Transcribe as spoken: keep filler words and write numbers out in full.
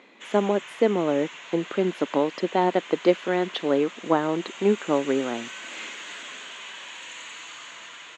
somewhat similar in principle to that of the differentially wound neutral relay.